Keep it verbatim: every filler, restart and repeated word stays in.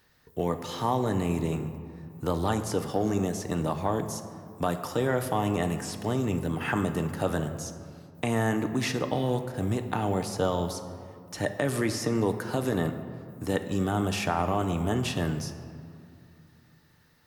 or pollinating the lights of holiness in the hearts by clarifying and explaining the Muhammadan covenants. And we should all commit ourselves to every single covenant that Imam Ash-Sha'rani mentions,